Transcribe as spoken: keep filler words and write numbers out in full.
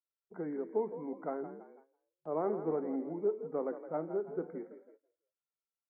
conquerida pels lucans abans de la vinguda d'Alexandre d'Epir.